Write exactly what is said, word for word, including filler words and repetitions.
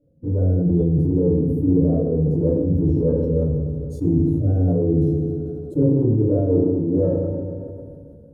branding, to the way that you feel about them, to their infrastructure, to cloud. Talk a little bit about what